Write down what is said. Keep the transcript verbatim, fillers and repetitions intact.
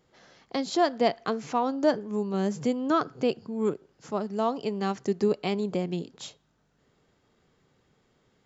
ensured that unfounded rumours did not take root for long enough to do any damage